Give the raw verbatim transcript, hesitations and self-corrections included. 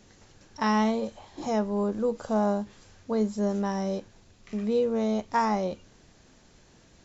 I have looked with my very eye